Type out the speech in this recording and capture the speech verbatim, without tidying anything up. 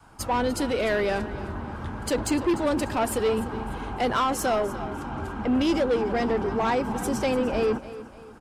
Responded to the area, took two people into custody, and also immediately rendered life-sustaining aid